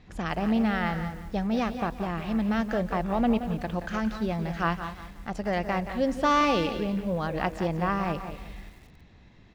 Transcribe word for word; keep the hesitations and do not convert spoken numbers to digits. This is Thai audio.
รักษาได้ไม่นานยังไม่อยากปรับยาให้มันมากเกินไปเพราะว่ามันมีผลกระทบข้างเคียงนะคะอาจจะเกิดอาการคลื่นไส้เวียนหัวหรืออาเจียนได้